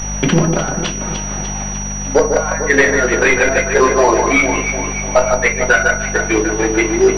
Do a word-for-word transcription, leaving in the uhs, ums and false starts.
Boa tarde. Boa tarde, Leandro. Eu estou aqui para tentar dar a